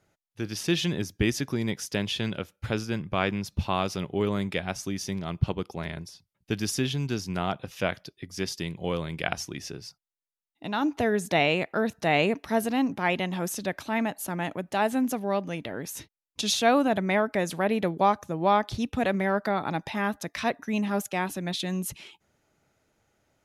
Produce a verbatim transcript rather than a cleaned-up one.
The decision is basically an extension of President Biden's pause on oil and gas leasing on public lands. The decision does not affect existing oil and gas leases. And on Thursday, Earth Day, President Biden hosted a climate summit with dozens of world leaders. To show that America is ready to walk the walk, he put America on a path to cut greenhouse gas emissions